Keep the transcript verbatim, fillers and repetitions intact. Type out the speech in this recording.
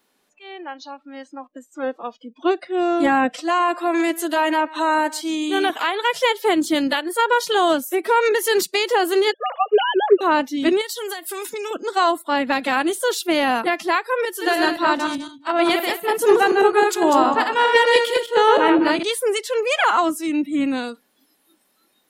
Dann schaffen wir es noch bis zwölf auf die Brücke. Ja, klar, kommen wir zu deiner Party. Nur noch ein Raclette-Pfännchen, dann ist aber Schluss. Wir kommen ein bisschen später, sind jetzt noch auf einer Party. Bin jetzt schon seit fünf Minuten rauchfrei, war gar nicht so schwer. Ja, klar, kommen wir zu deiner Party. Aber jetzt erstmal zum Brandenburger Tor. Aber wer der Kippe? Beim Bleigießen sieht schon wieder aus wie ein Penis.